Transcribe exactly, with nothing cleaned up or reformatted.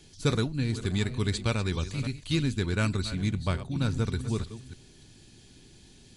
se reúne este miércoles para debatir quiénes deberán recibir vacunas de refuerzo